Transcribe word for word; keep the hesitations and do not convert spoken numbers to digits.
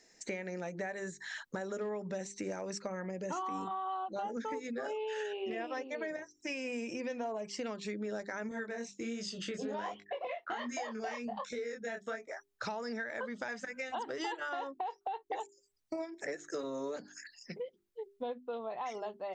standing. Like, that is my literal bestie. I always call her my bestie. Oh, that's so you know? Sweet. Yeah, I'm like, you're my bestie. Even though, like, she don't treat me like I'm her bestie. She treats me like I'm the annoying kid that's, like, calling her every five seconds. But, you know, it's cool. It's cool. That's so funny. I love that.